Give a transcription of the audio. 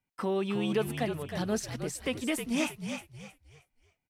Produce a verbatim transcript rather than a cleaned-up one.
こういう色使いも楽しくて素敵ですね。